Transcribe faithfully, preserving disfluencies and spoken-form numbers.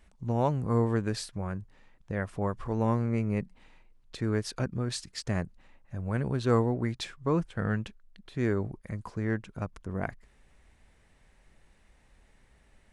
long over this one, therefore prolonging it to its utmost extent. And when it was over, we t- both turned to and cleared up the wreck.